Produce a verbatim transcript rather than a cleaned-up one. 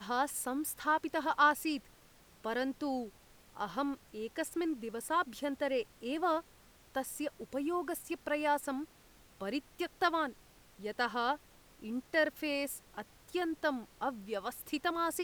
संस्थापितः आसीत्, परन्तु अहम् एकस्मिन् दिवसाभ्यन्तरे एव तस्य उपयोगस्य प्रयासं परित्यक्तवान्, यतः इण्टर्ऴेस् अत्यन्तम् अव्यवस्थितम् आसीत्।